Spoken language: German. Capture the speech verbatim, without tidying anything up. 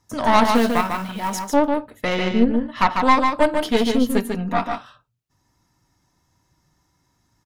Orte waren Hersbruck, Velden, Happurg und Kirchen-Sittenbach.